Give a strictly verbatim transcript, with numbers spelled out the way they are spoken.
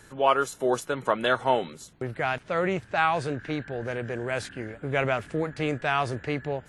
Waters forced them from their homes. We've got thirty thousand people that have been rescued. We've got about fourteen thousand people